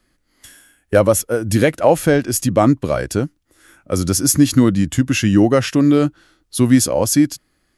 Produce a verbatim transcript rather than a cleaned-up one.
Ja, was äh, direkt auffällt, ist die Bandbreite. Also das ist nicht nur die typische Yogastunde, so wie es aussieht.